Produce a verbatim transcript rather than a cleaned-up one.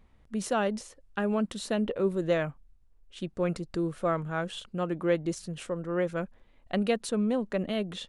Besides, I want to send over there," she pointed to a farmhouse not a great distance from the river, "and get some milk and eggs.